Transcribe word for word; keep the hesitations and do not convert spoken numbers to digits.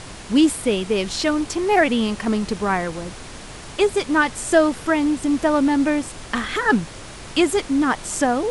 We say they have shown temerity in coming to Briarwood. Is it not so, friends and fellow members? Ahem! Is it not so?